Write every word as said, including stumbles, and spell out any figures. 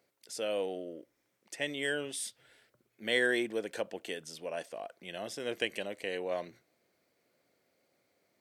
So ten years, married with a couple kids is what I thought. You know, so they're thinking, okay, well, I'm